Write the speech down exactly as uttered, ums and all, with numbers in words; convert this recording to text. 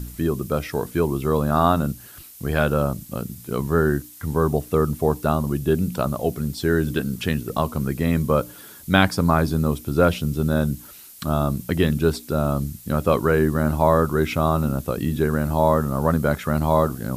field, the best short field was early on, and we had a, a, a very convertible third and fourth down that we didn't on the opening series. It didn't change the outcome of the game, but maximizing those possessions. And then, um, again, just, um, you know, I thought Ray ran hard, Rayshawn, and I thought E J ran hard, and our running backs ran hard. You know,